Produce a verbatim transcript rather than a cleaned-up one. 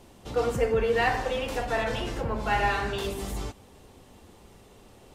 como seguridad jurídica para mí como para mis